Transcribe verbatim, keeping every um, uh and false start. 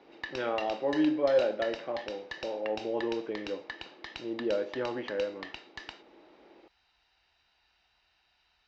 ya I'll probably buy like die cast or or or model thing lor maybe I see how rich I am ah